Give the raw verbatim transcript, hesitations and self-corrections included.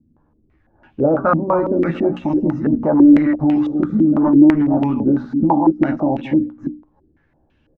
La parole est à Monsieur Francis Canet pour soutenir l'amendement numéro deux cent cinquante-huit.